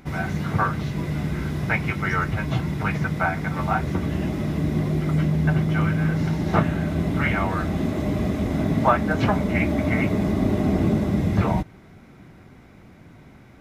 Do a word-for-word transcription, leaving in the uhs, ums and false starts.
Mask first. Thank you for your attention. Please sit back and relax and enjoy this three-hour flight that's from gate to gate to all.